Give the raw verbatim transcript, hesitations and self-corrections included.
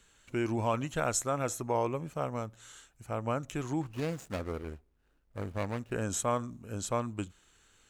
به روحانی که اصلا هست با حالا میفرمایند میفرمایند که روح جنس نداره و میفرمایند که انسان انسان به